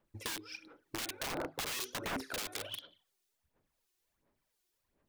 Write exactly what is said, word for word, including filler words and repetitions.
distintius, marcant per dos petits cràters.